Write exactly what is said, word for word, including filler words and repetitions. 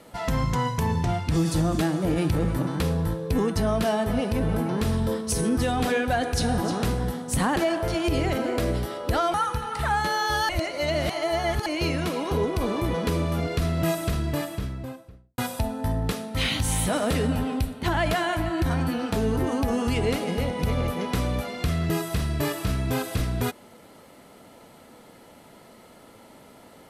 무정하네요 무정하네요 순정을 바쳐 사대기에 넘어가네요 낯설은 타양 항구에